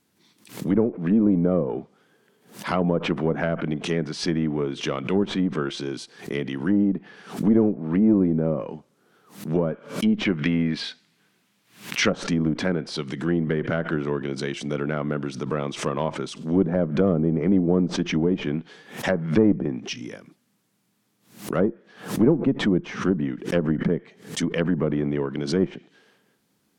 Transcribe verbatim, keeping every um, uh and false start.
We don't really know how much of what happened in Kansas City was John Dorsey versus Andy Reid. We don't really know what each of these trustee lieutenants of the Green Bay Packers organization that are now members of the Browns front office would have done in any one situation had they been G M, right? We don't get to attribute every pick to everybody in the organization.